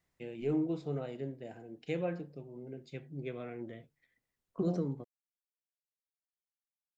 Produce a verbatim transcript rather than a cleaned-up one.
그 연구소나 이런 데 하는 개발직도 보면은 제품 개발하는데 그것도 뭐